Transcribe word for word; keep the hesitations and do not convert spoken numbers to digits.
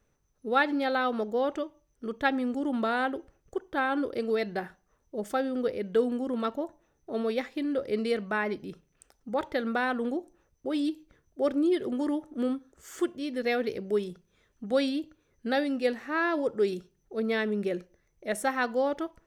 waadi nyalawma goto ndu tami nguru mbaalu kuttaandu e ngu wedda o fawi ngu e dow nguru makko omo yahindo e nder baali ɗi bortel mbaalu ngu ɓoyi ɓorniiɗo nguru mum fuɗɗiide rewde e boyi boyi nawi ngel haa woɗɗoyi o ñaami ngel e saha gooto